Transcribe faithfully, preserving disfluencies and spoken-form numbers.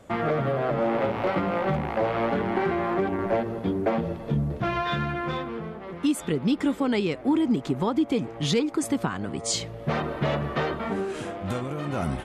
Ispred mikrofona je urednik i voditelj Željko Stefanović. Dobar dan.